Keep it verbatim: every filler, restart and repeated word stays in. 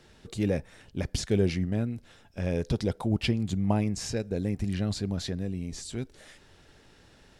qui est la, la psychologie humaine, euh, tout le coaching du mindset, de l'intelligence émotionnelle et ainsi de suite.